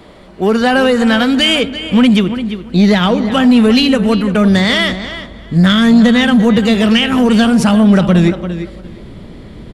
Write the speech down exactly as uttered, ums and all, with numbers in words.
ஒரு தடவை இது நடந்து முடிஞ்சு இது அவுட் பண்ணி வெளியில போட்டு விட்டோன்னு நான் இந்த நேரம் போட்டு கேட்கிற நேரம் ஒரு தரம் சாபம் விடப்படுது.